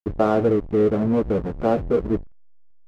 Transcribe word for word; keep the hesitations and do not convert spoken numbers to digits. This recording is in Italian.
Suo padre, che era un noto avvocato,